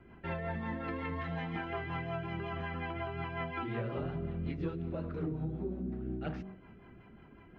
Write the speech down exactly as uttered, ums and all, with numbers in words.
Пила идет по кругу.